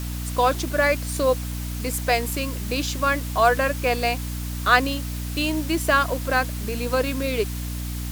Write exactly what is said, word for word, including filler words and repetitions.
Scotch Brite soap डिस्पेन्सिंग dishwand order केलें आनी तीन दिसां उपरांत डिलिव्हरी मेळ्ळी.